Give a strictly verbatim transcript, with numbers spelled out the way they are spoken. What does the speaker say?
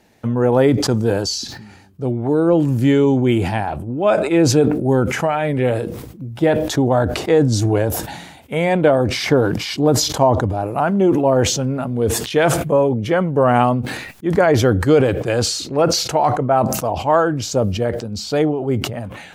relate to this, the worldview we have. What is it we're trying to get to our kids with and our church? Let's talk about it. I'm Newt Larson. I'm with Jeff Bogue, Jim Brown. You guys are good at this. Let's talk about the hard subject and say what we can.